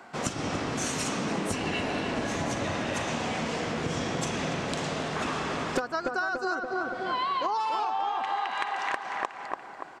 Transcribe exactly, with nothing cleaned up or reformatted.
자, 자, 자, 자, 자.